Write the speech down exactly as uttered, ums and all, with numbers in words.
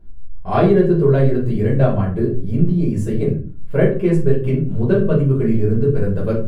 ஆயிரத்து தொள்ளாயிரத்து இரண்டாம் ஆண்டு இந்திய இசையின் ஃப்ரெட் கேஸ்பெர்க்கின் முதல் பதிவுகளில் இருந்து பிறந்தவர்